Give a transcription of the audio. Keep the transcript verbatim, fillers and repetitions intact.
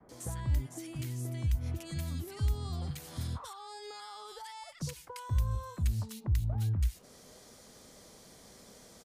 Says he's thinking of you. Oh no, that you go.